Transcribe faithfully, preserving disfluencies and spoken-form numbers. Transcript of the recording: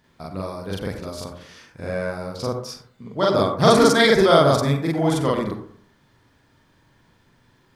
Jävla respektlösa. Eh, så att, well done. Höstens negativa överraskning, det går ju såklart inte.